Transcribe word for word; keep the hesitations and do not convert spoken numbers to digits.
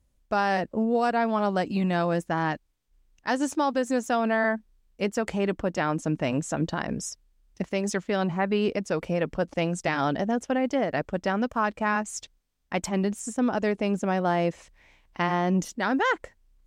But what I want to let you know is that as a small business owner, it's okay to put down some things sometimes. If things are feeling heavy, it's okay to put things down. And that's what I did. I put down the podcast. I tended to some other things in my life. And now I'm back.